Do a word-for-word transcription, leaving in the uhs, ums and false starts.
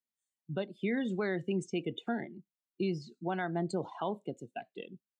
But here's where things take a turn, is when our mental health gets affected.